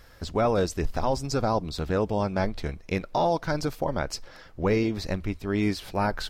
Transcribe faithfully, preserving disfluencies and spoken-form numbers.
as well as the thousands of albums available on Magtune in all kinds of formats, waves, M P threes, FLACs,